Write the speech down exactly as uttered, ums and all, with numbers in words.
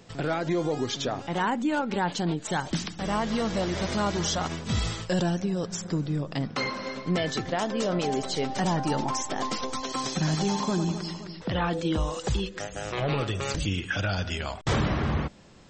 Radio Vogošća. Radio Gračanica. Radio Velika Kladuša. Radio Studio N. Magic Radio Milići. Radio Mostar. Radio Konjic. Radio X. Omladinski radio.